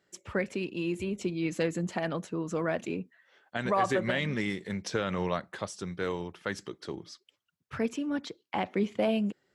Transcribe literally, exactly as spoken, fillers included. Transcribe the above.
it's pretty easy to use those internal tools already. And is it mainly internal, like custom build Facebook tools? Pretty much everything.